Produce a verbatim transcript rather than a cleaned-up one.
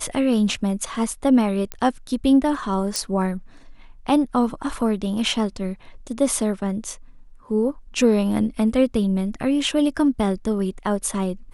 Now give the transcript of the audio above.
This arrangement has the merit of keeping the house warm and of affording a shelter to the servants, who, during an entertainment, are usually compelled to wait outside.